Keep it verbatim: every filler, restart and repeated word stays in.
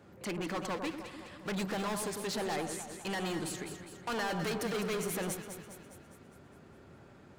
technical topic, but you can also specialize in an industry on a day-to-day basis and